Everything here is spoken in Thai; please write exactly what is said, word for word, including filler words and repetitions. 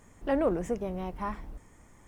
แล้วหนูรู้สึกยังไงคะ